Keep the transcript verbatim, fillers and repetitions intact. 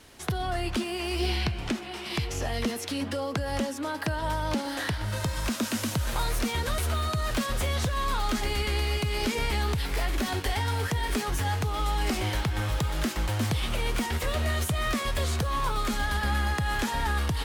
Стойкий, советский долго размахал. Он смену с молотом тяжелым, когда ты уходил в забой. И как трудно вся эта школа.